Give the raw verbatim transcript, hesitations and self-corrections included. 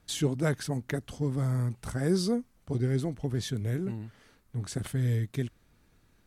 sur Dax en quatre-vingt-treize pour des raisons professionnelles. Mmh. Donc ça fait quelques